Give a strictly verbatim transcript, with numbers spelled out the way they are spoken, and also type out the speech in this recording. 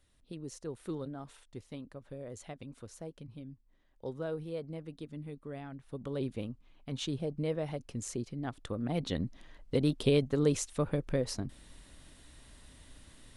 He was still fool enough to think of her as having forsaken him, although he had never given her ground for believing, and she had never had conceit enough to imagine, that he cared the least for her person.